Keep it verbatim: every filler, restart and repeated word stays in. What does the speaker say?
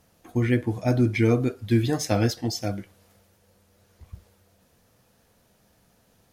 Projet pour AdoJob devient sa responsable.